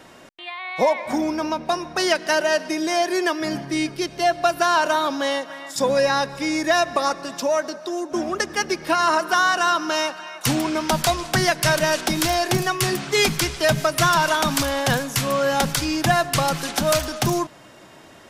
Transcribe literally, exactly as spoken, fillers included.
हो खून में पंप ये करे दिलेरी न मिलती किते बाजारा में, सोया की रे बात छोड़ तू ढूंढ के दिखा हजारा में। खून में पंप ये करे दिलेरी न मिलती किते बाजारा में, सोया की रे बात छोड़ तू